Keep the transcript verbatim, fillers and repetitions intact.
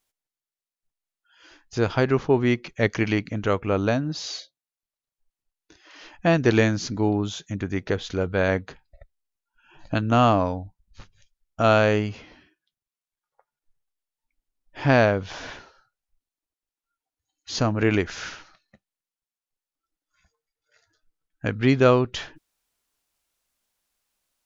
It's a hydrophobic acrylic intraocular lens, and the lens goes into the capsular bag. And now I have some relief. I breathe out